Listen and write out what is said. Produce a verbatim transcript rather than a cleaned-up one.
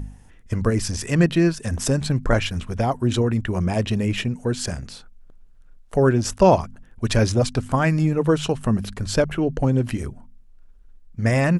embraces images and sense impressions without resorting to imagination or sense. For it is thought which has thus defined the universal from its conceptual point of view. Man